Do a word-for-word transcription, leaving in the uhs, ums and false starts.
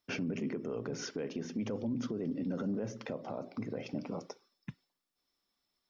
Mittelgebirges, welches wiederum zu den Inneren Westkarpaten gerechnet wird.